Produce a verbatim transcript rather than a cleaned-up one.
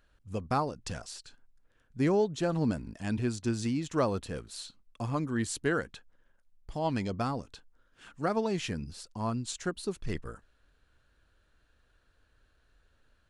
The Ballot Test. The Old Gentleman and His Diseased Relatives. A Hungry Spirit. Palming a Ballot. Revelations on Strips of Paper.